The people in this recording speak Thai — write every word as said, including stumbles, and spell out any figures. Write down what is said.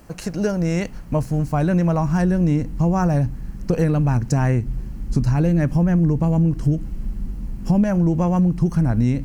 คิดเรื่องนี้มาฟูมไฟเรื่องนี้มาร้องไห้เรื่องนี้เพราะว่าอะไรตัวเองลำบากใจสุดท้ายเลยไงพ่อแม่มึงรู้ป่ะว่ามึงทุกข์พ่อแม่มึงรู้ป่ะว่ามึงทุกข์ขนาดนี้